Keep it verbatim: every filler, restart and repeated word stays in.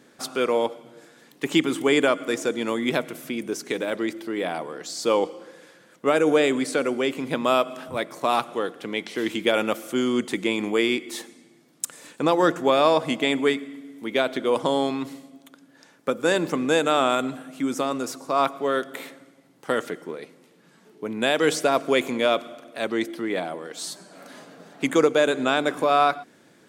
Hospital, to keep his weight up, they said, you know, you have to feed this kid every three hours. So right away, we started waking him up like clockwork to make sure he got enough food to gain weight. And that worked well. He gained weight. We got to go home. But then from then on, he was on this clockwork perfectly. Would never stop waking up every three hours. He'd go to bed at nine o'clock.